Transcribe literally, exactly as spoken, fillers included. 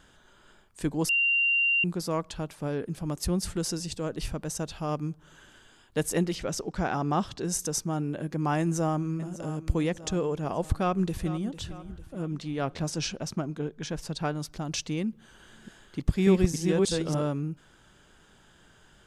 für große gesorgt hat, weil Informationsflüsse sich deutlich verbessert haben. Letztendlich, was O K R macht, ist, dass man äh, gemeinsam äh, Projekte oder Aufgaben definiert, ähm, die ja klassisch erstmal im Ge- Geschäftsverteilungsplan stehen, die priorisiert, ähm,